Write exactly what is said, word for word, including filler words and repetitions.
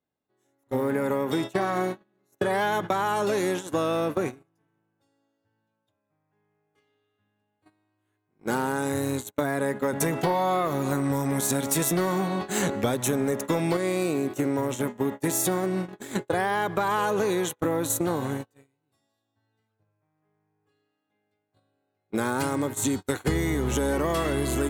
Кольоровий час треба лиш зловити, найсперекоти поле в моєму серці знов. Бачу нитку миті, може бути сон, треба лиш проснути. Нам всі птахи вже розлетіли.